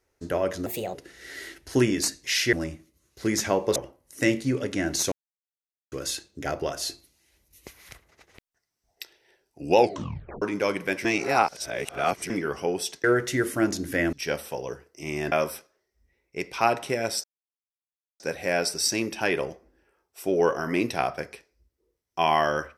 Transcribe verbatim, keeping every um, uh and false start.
and dogs in the field. Please share. Please help us. Thank you again so much to us. God bless. Welcome to Boarding Dog Adventure. Yeah, after your host, share it to your friends and family, Jeff Fuller, and have a podcast that has the same title for our main topic, our